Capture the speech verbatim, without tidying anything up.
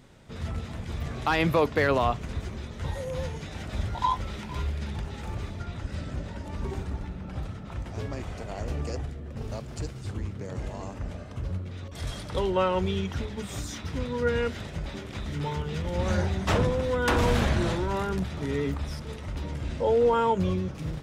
I invoke Bear Law. I might die and get up to three Bear Law. Allow me to strip my arms around your armpits. Allow me